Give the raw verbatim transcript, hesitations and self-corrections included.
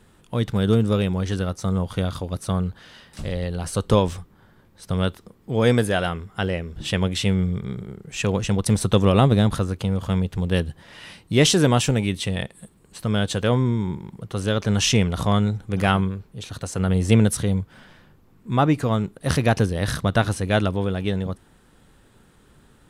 או התמודדו עם דברים, או יש איזה רצון להוכיח, או רצון אה, לעשות טוב. זאת אומרת, רואים את זה עליהם, עליהם שהם מרגישים, שהם רוצים לעשות טוב לעולם, וגם הם חזקים ויכולים להתמודד. יש איזה משהו, נגיד, ש... זאת אומרת, שאת היום את עוזרת לנשים, נכון? וגם יש לך את הסדנה מעיזים מנצחים. מה בעיקרון, איך הגעת לזה? איך בתכלס הגעת לבוא ולהגיד, אני רוצה...